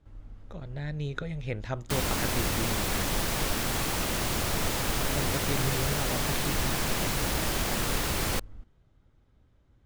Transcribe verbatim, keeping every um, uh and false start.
ก่อนหน้านี้ก็ยังเห็นทำตัวปกติดีปกตินี้เราปกติ